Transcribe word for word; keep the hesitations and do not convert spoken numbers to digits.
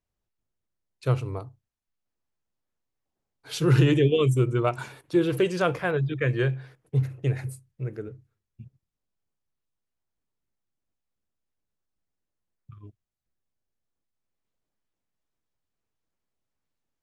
叫什么？是不是有点忘记了，对吧？就是飞机上看的，就感觉挺挺难那个的。